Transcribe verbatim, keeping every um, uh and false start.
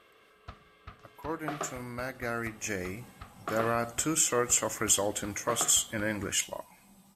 According to McGarry J, there are two sorts of resulting trusts in English law.